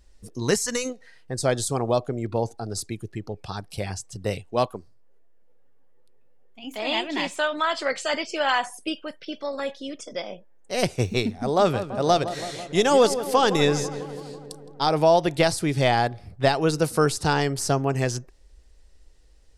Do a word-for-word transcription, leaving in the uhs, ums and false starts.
listening. And so I just want to welcome you both on the Speak with People podcast today. Welcome. Thanks for Thank having you us. so much. We're excited to uh, speak with people like you today. Hey, I love it. I love it. You know what's fun is, out of all the guests we've had, that was the first time someone has